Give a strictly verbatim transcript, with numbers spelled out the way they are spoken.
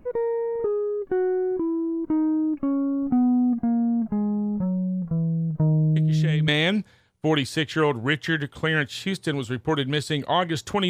Ricochet man. forty-six-year-old Richard Clarence Houston was reported missing August twentieth.